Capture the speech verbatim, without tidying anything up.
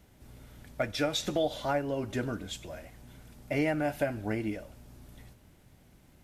Adjustable high-low dimmer display, A M F M radio,